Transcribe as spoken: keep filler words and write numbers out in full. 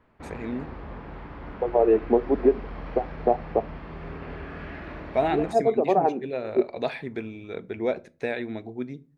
فاهمني؟ برافو عليك، مضبوط جدًا، صح، صح، صح. فأنا عن هي نفسي ما الحياة برضه عنديش عبارة عن مشكلة أضحي بال بالوقت بتاعي ومجهودي